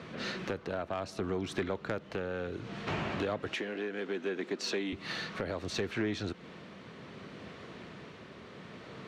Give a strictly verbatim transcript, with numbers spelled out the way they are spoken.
that I've asked the roads to look at uh, the opportunity maybe that they could see for health and safety reasons.